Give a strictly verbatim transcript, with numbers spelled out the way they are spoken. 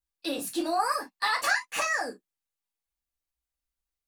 エスキモーアタック。